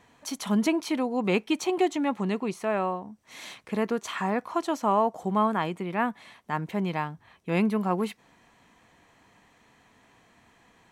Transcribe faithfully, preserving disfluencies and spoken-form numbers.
전쟁 치르고 매 끼 챙겨주며 보내고 있어요. 그래도 잘 커져서 고마운 아이들이랑 남편이랑 여행 좀 가고 싶